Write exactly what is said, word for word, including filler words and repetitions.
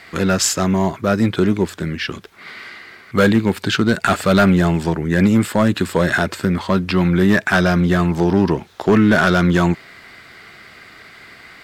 و الی السماء بعد اینطوری گفته میشد، ولی گفته شده افلم ینظروا، یعنی این فایی که فای عطفه میخواد جمله الم ینظروا رو، کل الم ینظروا